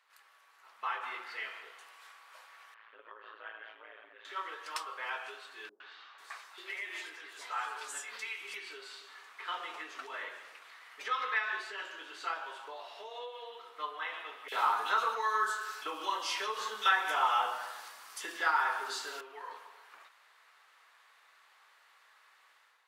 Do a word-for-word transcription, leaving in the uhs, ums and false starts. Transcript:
by the example. In the verses I just read, we discover that John the Baptist is standing with his disciples, and then he sees Jesus coming his way. And John the Baptist says to his disciples, "Behold the Lamb of God." In other words, the one chosen by God to die for the sin of the world.